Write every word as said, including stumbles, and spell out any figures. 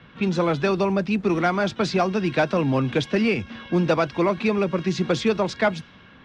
Fins a les deu del matí, programa especial dedicat al món casteller. Un debat col·loqui amb la participació dels caps